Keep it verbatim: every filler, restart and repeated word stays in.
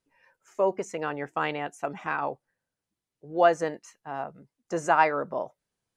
focusing on your finance somehow wasn't um, desirable